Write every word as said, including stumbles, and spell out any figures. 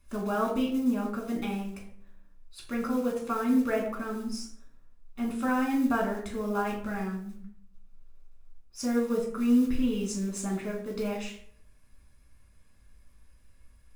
The well-beaten yolk of an egg, sprinkle with fine breadcrumbs, and fry in butter to a light brown. Serve with green peas in the center of the dish.